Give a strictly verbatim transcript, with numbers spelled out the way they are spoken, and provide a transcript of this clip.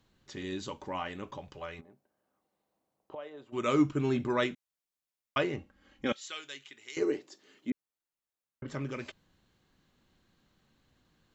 tears or crying or complaining. Players would openly berate playing, you know, so they could hear it. You, every time they got a